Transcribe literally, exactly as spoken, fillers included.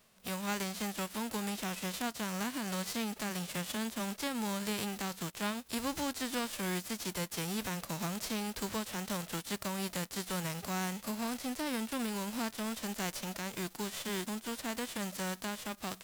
沿花莲县卓峰国民小学校长拉罕罗庆带领学生从建模、列印到组装，一步步制作属于自己的简易版口簧琴，突破传统竹制工艺的制作难关。口簧琴在原住民文化中承载情感与故事，从竹材的选择到烧烤